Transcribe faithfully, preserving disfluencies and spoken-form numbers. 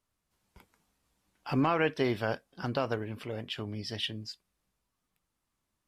Amaradeva and other influential musicians.